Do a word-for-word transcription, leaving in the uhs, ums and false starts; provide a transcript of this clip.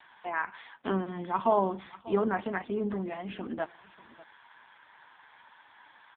呀，嗯，然后有哪些哪些运动员什么的。